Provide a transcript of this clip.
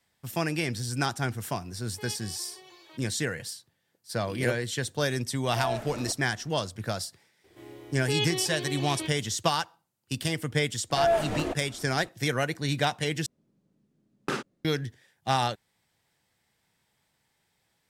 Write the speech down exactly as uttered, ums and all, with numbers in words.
for fun and games. This is not time for fun. This is, this is you know, serious. So, you yep. know, it's just played into uh, how important this match was because, you know, he did say that he wants Page's spot. He came for Page's spot. He beat Page tonight. Theoretically, he got Page's good. Uh,